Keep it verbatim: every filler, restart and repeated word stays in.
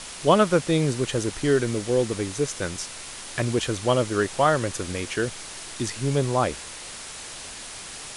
One of the things which has appeared in the world of existence, and which is one of the requirements of nature, is human life.